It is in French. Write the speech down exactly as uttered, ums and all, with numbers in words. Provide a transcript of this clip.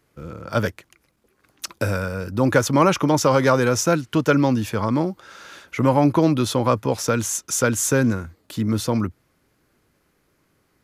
euh, avec. Euh, donc à ce moment-là, je commence à regarder la salle totalement différemment. Je me rends compte de son rapport salle-scène qui me semble